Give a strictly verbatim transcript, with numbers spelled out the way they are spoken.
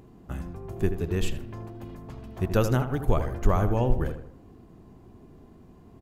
fifth edition. It does not require drywall rip.